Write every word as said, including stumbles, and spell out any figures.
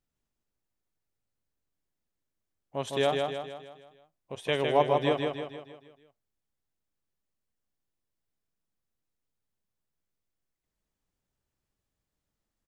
Hostia. Hostia, qué guapo, tío.